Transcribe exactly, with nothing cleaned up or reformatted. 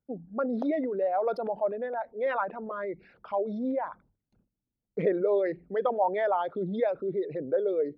มันเหี้ยอยู่แล้วเราจะมองเขาในแง่ร้ายทำไมเขาเหี้ยเห็นเลยไม่ต้องมองแง่ร้ายคือเหี้ยคือเห็นได้เลย